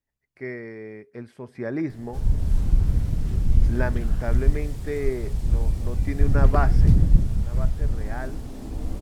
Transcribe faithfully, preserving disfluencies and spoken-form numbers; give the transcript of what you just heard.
que el socialismo lamentablemente no, no tiene una base, una base real